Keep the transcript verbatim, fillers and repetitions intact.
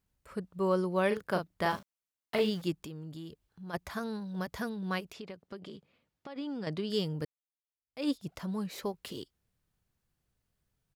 Football world ꯀꯞꯇ ꯑꯩꯒꯤ ꯇꯤꯝꯒꯤ ꯃꯊꯪ ꯃꯊꯪ ꯃꯥꯏꯊꯤꯔꯛꯄꯒꯤ ꯄꯔꯤꯡ ꯑꯗꯨ ꯌꯦꯡꯕꯗ ꯑꯩꯒꯤ ꯊꯝꯃꯣꯏ ꯁꯣꯛꯈꯤ ꯫